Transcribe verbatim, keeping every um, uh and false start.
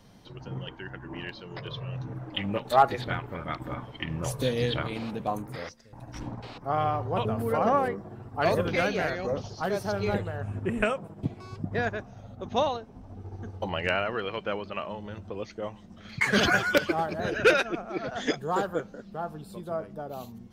It's within like three hundred meters, so we'll dismount. You not to dismount from the bumper. You not Stay to dismount. in the bumper. Uh, what oh, the fuck? I just okay, had a nightmare, yeah, bro. I just had a nightmare. Yep. Yeah, appalling. Oh my god, I really hope that wasn't an omen, but let's go. Alright, hey. Driver, driver, you see that, that, um...